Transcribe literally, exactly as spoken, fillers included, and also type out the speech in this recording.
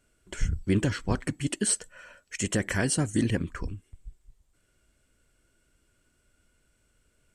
Wintersportgebiet ist, steht der Kaiser-Wilhelm-Turm.